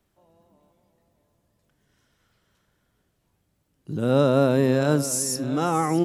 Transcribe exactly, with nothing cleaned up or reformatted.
لا يسمعون